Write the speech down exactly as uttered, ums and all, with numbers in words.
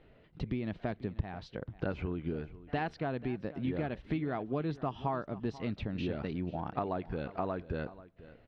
to be an effective pastor. That's really good. That's got to be the, you yeah. got to figure out what is the heart of this internship yeah. that you want. I like that. I like that.